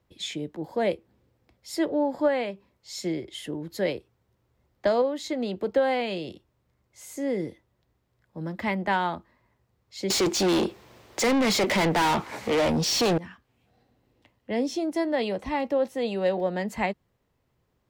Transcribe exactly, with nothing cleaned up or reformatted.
学不会，是误会，是赎罪，都是你不对。四，我们看到士师记真的是看到人性啊，人性真的有太多自以为我们才